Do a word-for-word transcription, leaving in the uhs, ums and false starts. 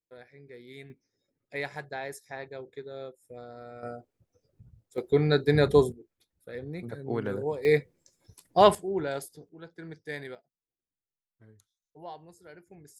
رايحين جايين، اي حد عايز حاجه وكده. ف فكنا الدنيا تظبط، فاهمني؟ ده في كان اولى اللي ده. هو ايه. اه في اولى يا اسطى، اولى الترم التاني بقى. أيوة. هو عبد الناصر عرفهم من